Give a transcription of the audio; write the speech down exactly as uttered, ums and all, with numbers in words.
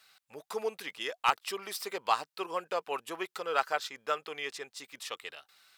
মুখ্যমন্ত্রীকে আটচল্লিশ থেকে বাহাত্তর ঘন্টা পর্যবেক্ষণে রাখার সিদ্ধান্ত নিয়েছেন চিকিৎসকেরা।